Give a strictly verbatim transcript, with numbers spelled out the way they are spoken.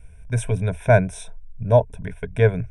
This was an offence not to be forgiven.